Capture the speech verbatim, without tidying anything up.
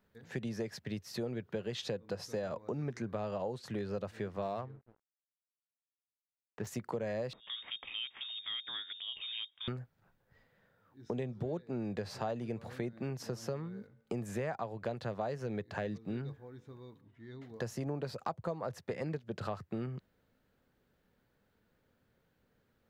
Für diese Expedition wird berichtet, dass der unmittelbare Auslöser dafür war, dass die Quraysh und den Boten des heiligen Propheten in sehr arroganter Weise mitteilten, dass sie nun das Abkommen als beendet betrachten